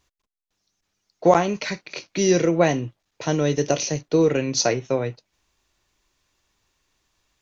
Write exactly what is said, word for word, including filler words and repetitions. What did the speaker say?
Gwaen Cacgyrwen pan oedd y darlledwr yn saith oed.